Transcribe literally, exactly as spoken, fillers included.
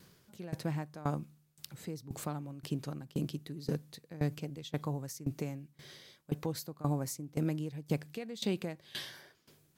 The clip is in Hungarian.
illetve hát a Facebook falamon kint vannak ilyen kitűzött kérdések, ahova szintén, vagy posztok, ahova szintén megírhatják a kérdéseiket.